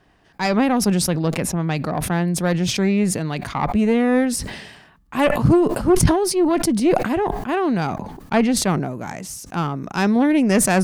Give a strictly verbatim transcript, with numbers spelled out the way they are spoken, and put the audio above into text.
I might also just like look at some of my girlfriends' registries and like copy theirs. I who who tells you what to do? I don't I don't know. I just don't know, guys. Um, I'm learning this as